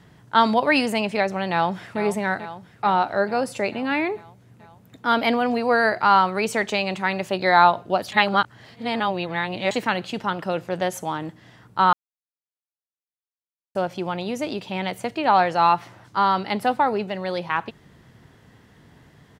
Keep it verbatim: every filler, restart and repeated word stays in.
Um, what we're using, if you guys want to know, we're no, using our no, uh, Ergo no, straightening no, iron. No, no. Um, and when we were um, researching and trying to figure out what's trying what, I know we were actually found a coupon code for this one. Um, so if you want to use it, you can. It's fifty dollars off. Um, and so far, we've been really happy.